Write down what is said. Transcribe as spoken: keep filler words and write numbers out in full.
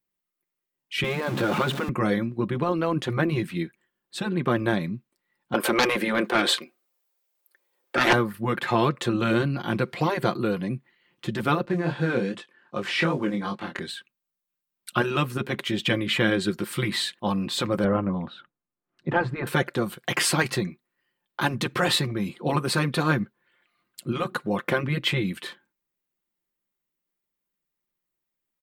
She and her husband Graham will be well known to many of you, certainly by name, and for many of you in person. They have worked hard to learn and apply that learning to developing a herd of show-winning alpacas. I love the pictures Jenny shares of the fleece on some of their animals. It has the effect of exciting and depressing me all at the same time. Look what can be achieved.